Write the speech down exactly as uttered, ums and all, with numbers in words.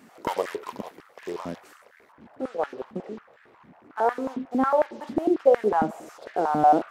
Um, now, between fairness, uh,